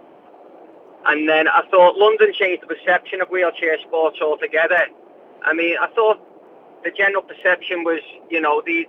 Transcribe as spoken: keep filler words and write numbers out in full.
And then I thought London changed the perception of wheelchair sports altogether. I mean, I thought the general perception was, you know, the